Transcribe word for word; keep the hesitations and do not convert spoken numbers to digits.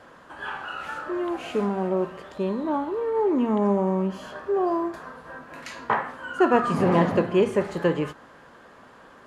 Miusiu malutki, no Miuniuś, no. Zobacz, Izuniasz, to piesek czy to dziewczyna?